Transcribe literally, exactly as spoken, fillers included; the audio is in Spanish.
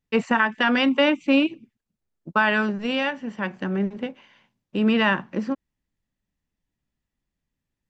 Exactamente, sí, varios días, exactamente. Y mira, es